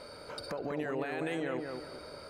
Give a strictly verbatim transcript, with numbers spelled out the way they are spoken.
But when you're landing, you're